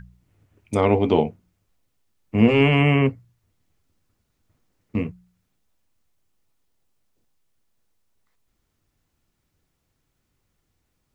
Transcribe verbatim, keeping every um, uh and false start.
なるほど。うーん。うん。